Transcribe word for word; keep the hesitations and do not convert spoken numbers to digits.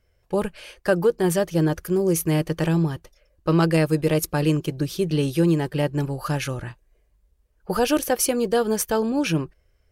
пор, как год назад я наткнулась на этот аромат, помогая выбирать Полинке духи для ее ненаглядного ухажёра. Ухажёр совсем недавно стал мужем,